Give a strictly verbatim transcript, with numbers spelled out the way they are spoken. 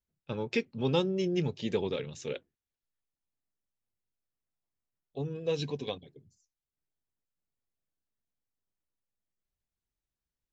あの、結構もう何人にも聞いたことあります、それ。同じこと考えてます。